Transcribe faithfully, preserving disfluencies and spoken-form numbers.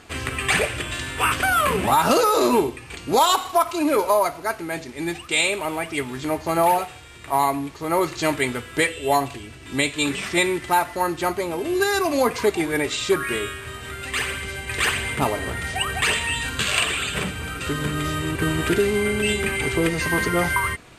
Wahoo! Wah fucking who! Oh, I forgot to mention, in this game, unlike the original Klonoa, um, Klonoa's jumping is a bit wonky, making thin platform jumping a little more tricky than it should be. Oh, whatever. Which way is it supposed to go?